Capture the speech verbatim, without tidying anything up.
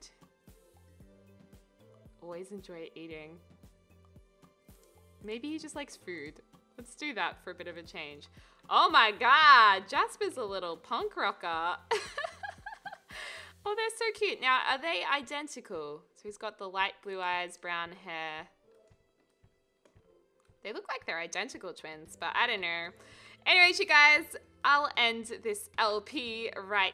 Always enjoy eating. Maybe he just likes food. Let's do that for a bit of a change. Oh my god, Jasper's a little punk rocker. Oh, they're so cute. Now, are they identical? So he's got the light blue eyes, brown hair. They look like they're identical twins, but I don't know. Anyways, you guys, I'll end this L P right